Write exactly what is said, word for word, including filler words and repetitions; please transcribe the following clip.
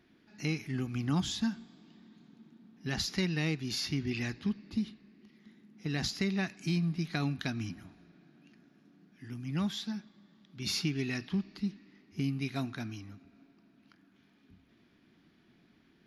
è luminosa, la stella è visibile a tutti e la stella indica un cammino. Luminosa, visibile a tutti, indica un cammino.